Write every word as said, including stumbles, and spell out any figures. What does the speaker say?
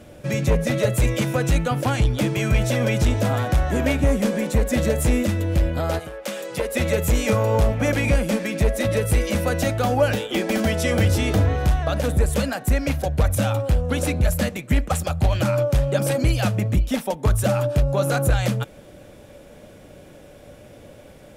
Be jetty jetty, if I take and fine, you be witchy witchy. Uh, baby girl, you be jetty jetty. Uh, jetty jetty, oh. Baby girl, you be jetty jetty. If I check and well, you be witchy witchy. But those days when I take me for butter, pretty girls like the green past my corner. Them say me I be picky for gutter, cause that time